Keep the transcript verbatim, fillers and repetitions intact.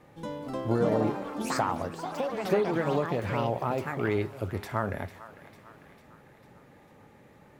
really solid. Today we're going to look at how I create a guitar neck.